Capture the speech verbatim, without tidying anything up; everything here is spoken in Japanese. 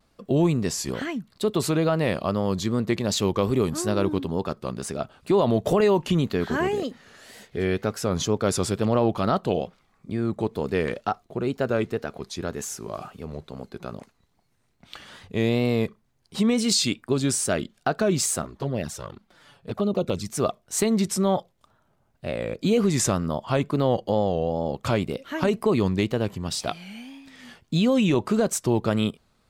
多いんですよ、はい、ちょっとそれがねあの自分的な消化不良につながることも多かったんですが、今日はもうこれを機にということで、はい、えー、たくさん紹介させてもらおうかなということで、あ、これいただいてたこちらですわ、読もうと思ってたの、えー、姫路市ごじゅっさい赤石さん、智也さん、この方実は先日の、えー、家藤さんの俳句の回で俳句を読んでいただきました、はい、いよいよくがつとおかに